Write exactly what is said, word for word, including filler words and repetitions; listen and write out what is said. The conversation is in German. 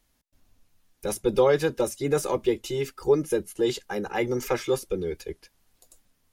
Das bedeutet, dass jedes Objektiv grundsätzlich einen eigenen Verschluss benötigt.